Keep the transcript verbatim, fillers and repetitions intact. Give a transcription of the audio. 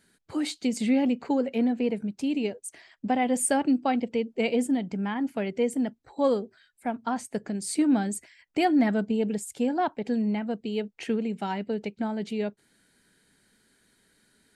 push these really cool, innovative materials. But at a certain point, if they, there isn't a demand for it, there isn't a pull from us, the consumers, they'll never be able to scale up. It'll never be a truly viable technology or